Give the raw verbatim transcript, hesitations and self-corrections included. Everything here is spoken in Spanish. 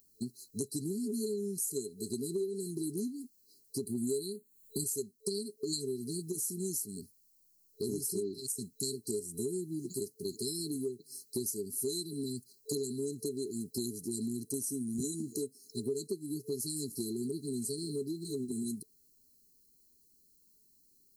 de que no había un ser, de que no había un hombre vivo que pudiera aceptar la verdad de sí mismo. Es decir, aceptar que es débil, que es precario, que se enferma, que la muerte, que la muerte es inminente. Acuérdate que ellos pensaban que el hombre comenzaba a morir en el momento